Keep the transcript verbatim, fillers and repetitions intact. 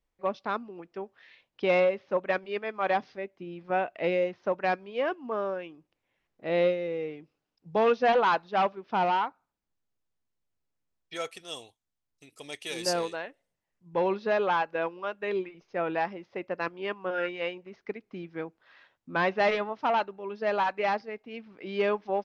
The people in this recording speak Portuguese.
gostar muito, que é sobre a minha memória afetiva, é sobre a minha mãe. É... Bolo Gelado, já ouviu falar? Pior que não. Como é que é isso Não, aí? né? Bolo gelado é uma delícia. Olha, a receita da minha mãe é indescritível. Mas aí eu vou falar do bolo gelado e a gente e eu vou